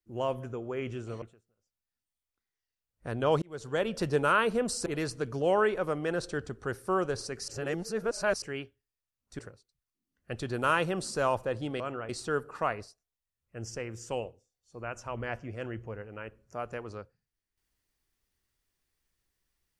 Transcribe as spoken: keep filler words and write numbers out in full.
loved the wages of righteousness. And no, he was ready to deny himself. It is the glory of a minister to prefer the success of his history to trust, and to deny himself that he may unright, serve Christ and save souls. So that's how Matthew Henry put it, and I thought that was a